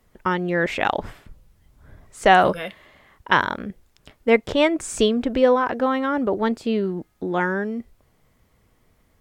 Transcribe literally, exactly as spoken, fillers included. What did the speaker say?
on your shelf. So, okay. um, there can seem to be a lot going on, but once you learn